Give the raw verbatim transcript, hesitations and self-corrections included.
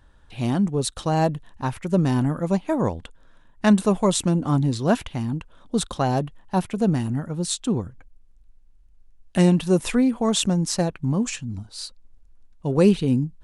hand was clad after the manner of a herald, and the horseman on his left hand was clad after the manner of a steward. And the three horsemen sat motionless, awaiting